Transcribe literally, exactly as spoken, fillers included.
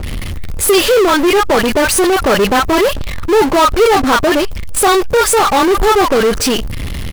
ସେହି ମନ୍ଦିର ପରିଦର୍ଶନ କରିବା ପରେ ମୁଁ ଗଭୀର ଭାବରେ ସନ୍ତୋଷ ଅନୁଭବ କରୁଛି।